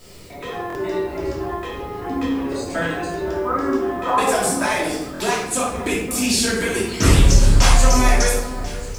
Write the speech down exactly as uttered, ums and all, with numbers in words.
Let's turn it. Bitch, I'm stylish. Black top, big t-shirt, Billy. Watch on my wrist.